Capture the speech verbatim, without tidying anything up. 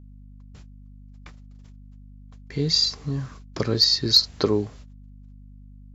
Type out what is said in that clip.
песня про сестру